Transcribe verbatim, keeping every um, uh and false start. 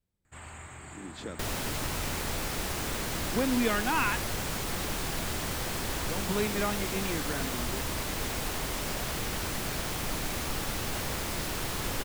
Each other. When we are not, don't blame it on your Enneagram number.